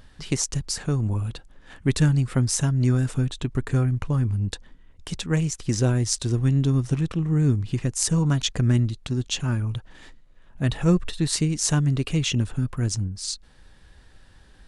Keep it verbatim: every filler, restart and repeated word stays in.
He steps homeward. Returning from some new effort to procure employment, Kit raised his eyes to the window of the little room he had so much commended to the child, and hoped to see some indication of her presence.